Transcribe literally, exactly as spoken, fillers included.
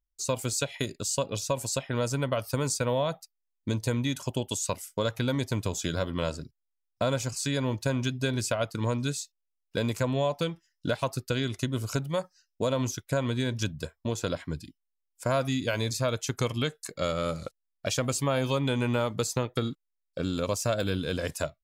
الصرف الصحي الصرف الصحي لمنازلنا بعد ثمان سنوات من تمديد خطوط الصرف، ولكن لم يتم توصيلها بالمنازل. أنا شخصيا ممتن جدا لسعادة المهندس، لأني كمواطن لاحظت التغيير الكبير في الخدمة، وأنا من سكان مدينة جدة موسى الأحمدي. فهذه يعني رسالة شكر لك، آه عشان بس ما يظن أننا بس ننقل الرسائل العتاب.